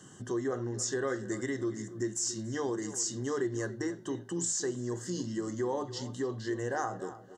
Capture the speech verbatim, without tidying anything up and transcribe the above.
Io annunzierò il decreto di, del Signore, il Signore mi ha detto tu sei mio figlio, io oggi ti ho generato.